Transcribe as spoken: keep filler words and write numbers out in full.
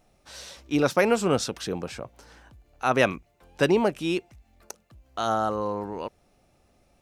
I l'espai no és una excepció amb això. Aviam, tenim aquí el,